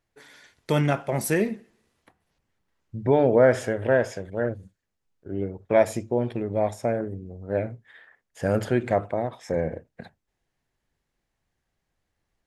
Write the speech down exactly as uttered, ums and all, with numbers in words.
T'en as pensé? Bon, ouais, c'est vrai, c'est vrai. Le classique contre le Barça et le Real, c'est un truc à part. C'est